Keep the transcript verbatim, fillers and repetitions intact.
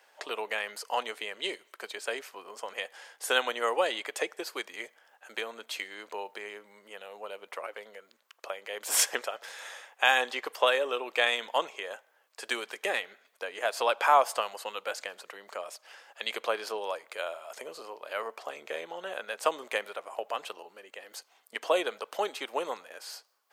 little games on your V M U because your save was on here. So then when you were away, you could take this with you and be on the tube or be, you know, whatever, driving and playing games at the same time. And you could play a little game on here to do with the game that you had. So like Power Stone was one of the best games on Dreamcast, and you could play this little like uh, I think it was a little aeroplane game on it, and then some of the games would have a whole bunch of little mini games. You play them. The point you'd win on this